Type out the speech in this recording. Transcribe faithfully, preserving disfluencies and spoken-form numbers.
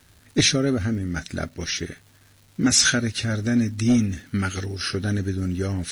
اشاره به همین مطلب باشه. مسخره کردن دین، مغرور شدن به دنیا،